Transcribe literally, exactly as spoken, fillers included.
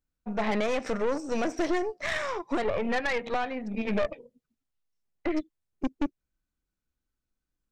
بهنايا في الرز مثلا ولا ان انا يطلع لي زبيبه.